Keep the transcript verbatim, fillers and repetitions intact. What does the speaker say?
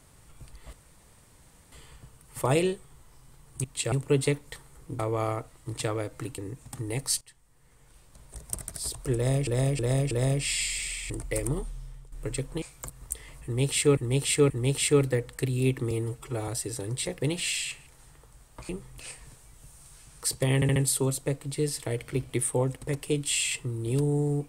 File, new project, Java, Java application, next, splash, slash, slash, slash, demo, project name, and make sure, make sure, make sure that create main class is unchecked. Finish. Expand and source packages, right click default package, new